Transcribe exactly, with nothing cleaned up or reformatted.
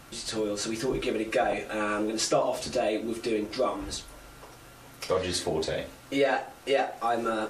tutorial, so we thought we'd give it a go. Um, I'm going to start off today with doing drums. Dodge's forte. Yeah, yeah, I'm uh,